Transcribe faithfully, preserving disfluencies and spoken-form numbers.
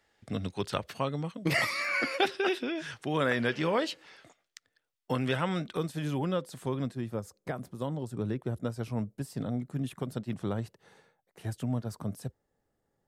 noch eine kurze Abfrage machen. Woran erinnert ihr euch? Und wir haben uns für diese hundertste Folge natürlich was ganz Besonderes überlegt. Wir hatten das ja schon ein bisschen angekündigt. Konstantin, vielleicht erklärst du mal das Konzept